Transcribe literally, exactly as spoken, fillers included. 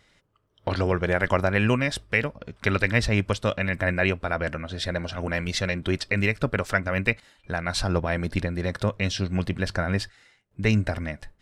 Os lo volveré a recordar el lunes, pero que lo tengáis ahí puesto en el calendario para verlo. No sé si haremos alguna emisión en Twitch en directo, pero francamente la NASA lo va a emitir en directo en sus múltiples canales de internet.